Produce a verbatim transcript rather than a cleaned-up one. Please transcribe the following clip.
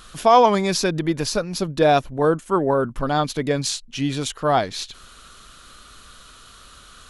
The following is said to be the sentence of death, word for word, pronounced against Jesus Christ.